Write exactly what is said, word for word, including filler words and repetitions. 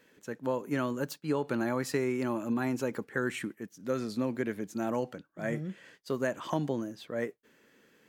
It's like, well, you know, let's be open. I always say, you know, a mind's like a parachute. It does us no good if it's not open, right? Mm-hmm. So that humbleness, right?